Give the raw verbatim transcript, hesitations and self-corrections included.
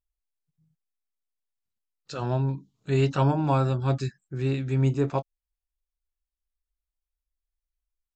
Tamam. İyi tamam madem hadi. Bir, bir midye